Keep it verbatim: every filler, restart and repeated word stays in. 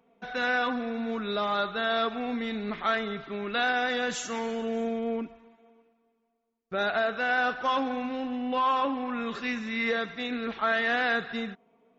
آتاهم العذاب من حيث لا يشعرون فأذاقهم الله الخزي في الحياة